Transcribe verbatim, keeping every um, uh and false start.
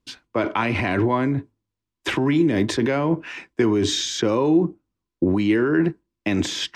but I had one three nights ago that was so weird and strange.